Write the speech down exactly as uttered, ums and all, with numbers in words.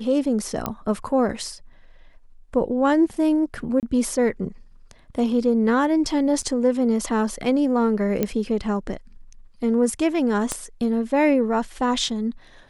behaving so, of course. But one thing would be certain, that he did not intend us to live in his house any longer if he could help it, and was giving us, in a very rough fashion,